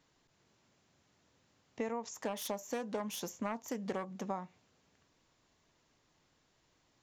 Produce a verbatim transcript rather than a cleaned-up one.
перовское шоссе дом шестнадцать дробь два